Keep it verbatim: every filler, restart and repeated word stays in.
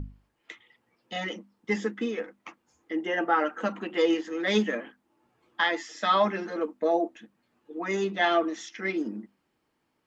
and it disappeared. And then about a couple of days later, I saw the little boat way down the stream.